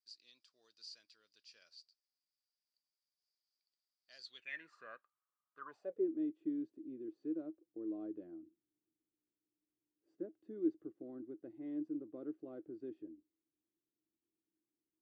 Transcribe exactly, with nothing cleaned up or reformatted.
in toward the center of the chest. As with any set, the recipient may choose to either sit up or lie down. Step two is performed with the hands in the butterfly position.